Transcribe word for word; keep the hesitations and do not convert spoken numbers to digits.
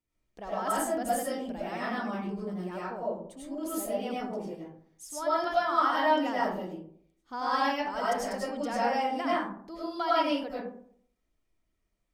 ಪ್ರವಾಸದ ಬಸ್ಸಲ್ಲಿ ಪ್ರಯಾಣ ಮಾಡಿದ್ದು ನನಗೆ ಯಾಕೋ ಚೂರು ಸರಿಯಾಗಿ ಹೋಗ್ಲಿಲ್ಲ. ಸ್ವಲ್ಪ ಆರಾಮಿಲ್ಲ ಅದ್ರಲ್ಲಿ. ಹಾಯಾಗಿ ಕಾಲ್ ಚಾಚಕ್ಕೂ ಜಾಗ ಇಲ್ಲ, ತುಂಬಾನೇ ಇಕ್ಕಟ್ಟು.